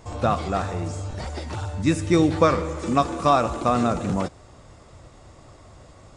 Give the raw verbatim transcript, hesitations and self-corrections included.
दाखिला है जिसके ऊपर नक्कार खाना की मौजूद